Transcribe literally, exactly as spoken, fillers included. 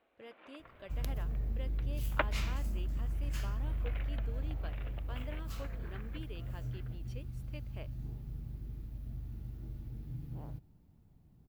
प्रत्येक कटहरा प्रत्येक आधार रेखा से बारह फुट की दूरी पर पंद्रह फुट लंबी रेखा के पीछे स्थित है।